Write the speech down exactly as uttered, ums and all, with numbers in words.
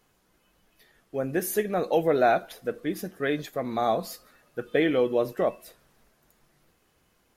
When this signal overlapped the preset range from mouse, the payload was dropped.